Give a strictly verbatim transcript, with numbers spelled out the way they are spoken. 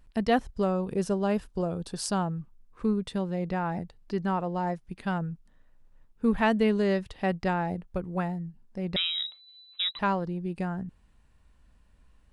A death blow is a life blow to some, who till they died did not alive become, who had they lived had died, but when they died, mortality begun.